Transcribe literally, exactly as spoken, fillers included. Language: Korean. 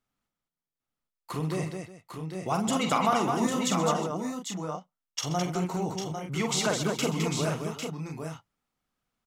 그런데 그런데 완전히 나만의 오해였지 뭐야? 오해였지 뭐야? 전화를 끊고 미옥 씨가 이렇게 묻는 거야. 이렇게 묻는 거야.